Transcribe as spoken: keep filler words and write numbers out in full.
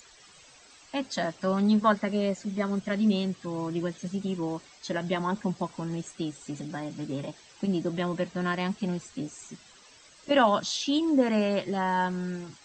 E certo, ogni volta che subiamo un tradimento di qualsiasi tipo ce l'abbiamo anche un po' con noi stessi, se vai a vedere, quindi dobbiamo perdonare anche noi stessi. Però scindere la,